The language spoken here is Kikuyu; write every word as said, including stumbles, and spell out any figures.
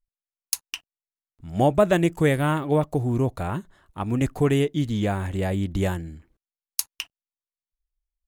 Mombasa nĩ kwega gwa kũhurũka amu nĩ kũrĩ iria rĩa Indian.